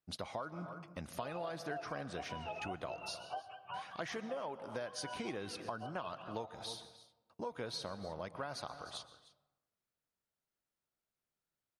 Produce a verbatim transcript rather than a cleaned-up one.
to harden and finalize their transition to adults. I should note that cicadas are not locusts. Locusts are more like grasshoppers.